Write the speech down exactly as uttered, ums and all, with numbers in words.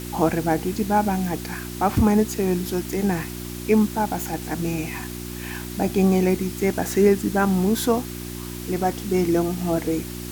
hore badudi ba bangata ba fumane tshebeletso tsena empa ba sa tlameha, ba kenyeleditse basebetsi ba mmuso le batho be leng hore